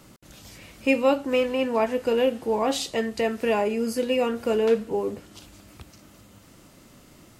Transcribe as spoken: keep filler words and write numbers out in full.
He worked mainly in watercolor, gouache and tempera, usually on colored board.